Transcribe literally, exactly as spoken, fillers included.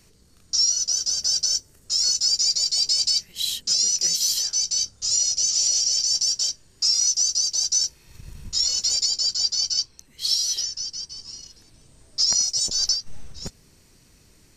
Guys, abot guys.